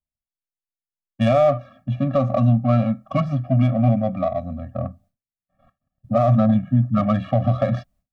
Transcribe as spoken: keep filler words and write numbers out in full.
Ja, ich finde das, also mein größtes Problem auch noch immer Blasen, Digga. Blasen an den Füßen, wenn man nicht vorbereitet